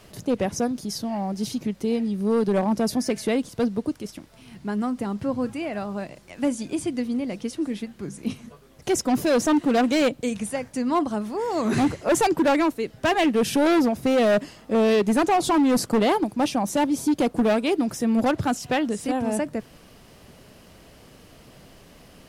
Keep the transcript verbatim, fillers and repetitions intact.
toutes les personnes qui sont en difficulté au niveau de leur orientation sexuelle et qui se posent beaucoup de questions. Maintenant, tu es un peu rodée, alors euh, vas-y, essaie de deviner la question que je vais te poser. Qu'est-ce qu'on fait au sein de Couleur Gay ? Exactement, bravo. Donc, au sein de Couleur Gay, on fait pas mal de choses. On fait euh, euh, des interventions en milieu scolaire. Donc moi, je suis en service civique à Couleur Gay, donc c'est mon rôle principal de c'est faire... C'est pour ça que tu as...